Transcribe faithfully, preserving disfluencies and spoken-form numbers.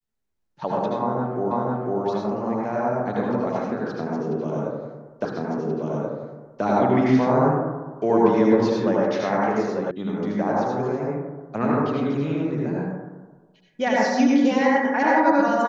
Peloton or, or something like that. I know I think they're expensive, but expensive, but that would be fun. Or be able to like track it, so like, you know, do that sort of thing. I don't know, can you, can you do that? Yes, you can. I don't have a